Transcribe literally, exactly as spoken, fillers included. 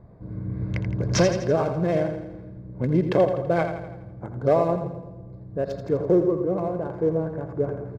But thank God now, when you talk about a God that's Jehovah God, I feel like I've got